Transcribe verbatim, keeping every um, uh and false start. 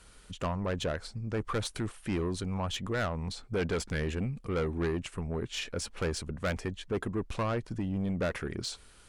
On by Jackson, they pressed through fields and marshy grounds, their destination a low ridge from which, as a place of advantage, they could reply to the Union batteries.